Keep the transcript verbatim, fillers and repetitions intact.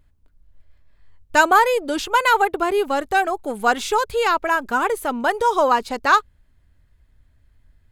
તમારી દુશ્મનાવટભરી વર્તણૂક વર્ષોથી આપણા ગાઢ સંબંધો હોવા છતાં